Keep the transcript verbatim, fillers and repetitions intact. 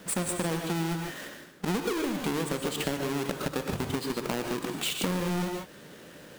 Since that I do, really what I do is I just try to read a couple pages of the Bible each day.